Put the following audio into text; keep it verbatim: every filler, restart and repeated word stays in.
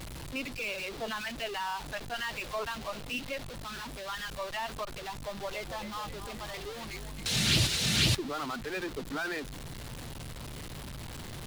decir que solamente las personas que cobran con tickets son las que van a cobrar porque las con boletas no se suman el lunes. ¿Van a mantener estos planes